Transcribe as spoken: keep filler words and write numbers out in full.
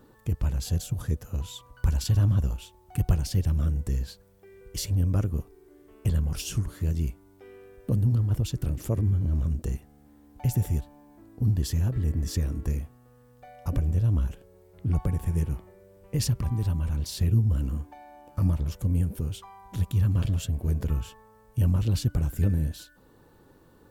que para ser sujetos, para ser amados, que para ser amantes. Y sin embargo, el amor surge allí, donde un amado se transforma en amante, es decir, un deseable en deseante. Aprender a amar lo perecedero es aprender a amar al ser humano. Amar los comienzos requiere amar los encuentros y amar las separaciones.